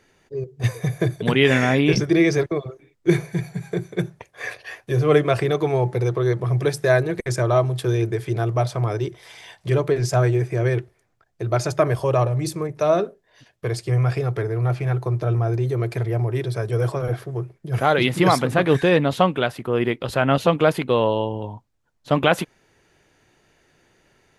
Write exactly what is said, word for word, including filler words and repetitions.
Murieron Eso ahí. tiene que ser como... Yo se me lo imagino como perder, porque por ejemplo este año que se hablaba mucho de, de final Barça-Madrid, yo lo pensaba y yo decía, a ver, el Barça está mejor ahora mismo y tal, pero es que me imagino perder una final contra el Madrid, yo me querría morir, o sea, yo dejo de ver fútbol. Yo, Claro, y yo encima eso pensá no. que ustedes no son clásicos directos, o sea, no son clásicos, son clásicos